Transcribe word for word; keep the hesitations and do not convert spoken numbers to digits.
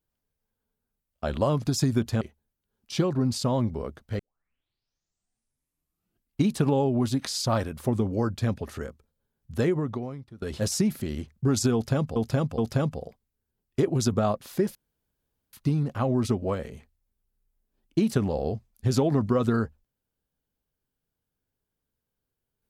I love to see the telly. Children's Songbook, page. Italo was excited for the Ward Temple trip. They were going to the Recife, Brazil Temple, Temple, Temple. It was about fifteen hours away. Italo, his older brother,